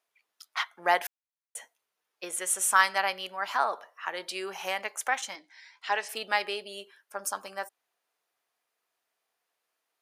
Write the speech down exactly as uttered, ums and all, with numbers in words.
Red flags. Is this a sign that I need more help? How to do hand expression, how to feed my baby from something that's